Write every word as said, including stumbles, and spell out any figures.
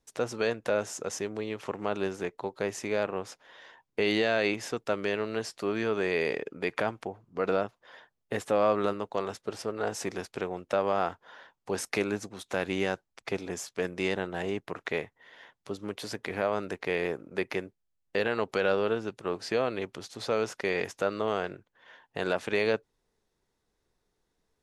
estas ventas así muy informales de coca y cigarros, ella hizo también un estudio de, de campo, ¿verdad? Estaba hablando con las personas y les preguntaba pues qué les gustaría que les vendieran ahí, porque pues muchos se quejaban de que, de que eran operadores de producción y pues tú sabes que estando en, en la friega